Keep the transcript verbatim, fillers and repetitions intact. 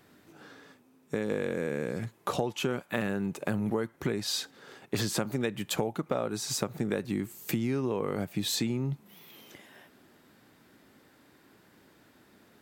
uh, culture and and workplace? Is it something that you talk about? Is it something that you feel, or have you seen?